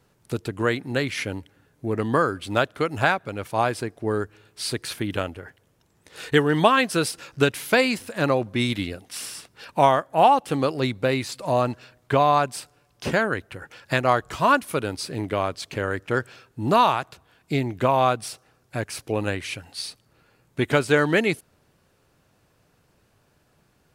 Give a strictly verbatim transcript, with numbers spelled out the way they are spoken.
that the great nation would emerge. And that couldn't happen if Isaac were six feet under. It reminds us that faith and obedience are ultimately based on God's character and our confidence in God's character, not in God's explanations. Because there are many